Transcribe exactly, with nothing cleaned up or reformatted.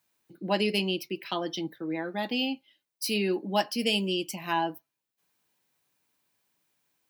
what do they need to be college and career ready, to what do they need to have